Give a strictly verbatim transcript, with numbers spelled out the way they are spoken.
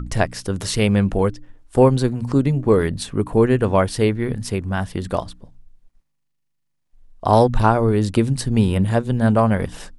text of the same import forms the concluding words recorded of our Savior in Saint Matthew's Gospel. All power is given to me in heaven and on earth.